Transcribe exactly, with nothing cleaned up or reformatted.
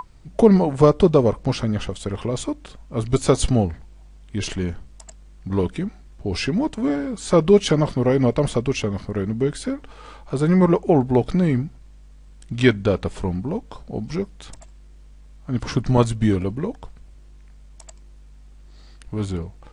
ואותו דבר, כמו שאני עכשיו צריך לעשות, אז בצד שמאל יש לי בלוקים, פה שמות ושדות שאנחנו ראינו, אותם שדות שאנחנו ראינו באקסל. אז אני אומר לו all block name, get data from block, object. אני פשוט מצביע לבלוק. וזהו.